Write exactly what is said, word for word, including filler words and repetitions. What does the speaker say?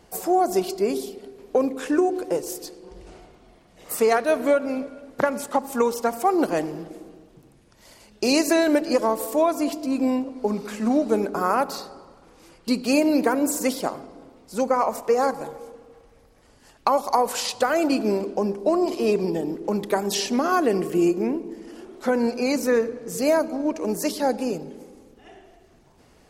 vorsichtig und klug ist. Pferde würden ganz kopflos davonrennen. Esel mit ihrer vorsichtigen und klugen Art, die gehen ganz sicher, sogar auf Berge. Auch auf steinigen und unebenen und ganz schmalen Wegen können Esel sehr gut und sicher gehen.